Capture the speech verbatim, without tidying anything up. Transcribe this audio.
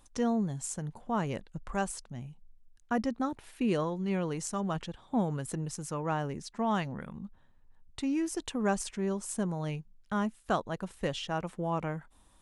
Stillness and quiet oppressed me. I did not feel nearly so much at home as in Missus O'Reilly's drawing-room. To use a terrestrial simile, I felt like a fish out of water.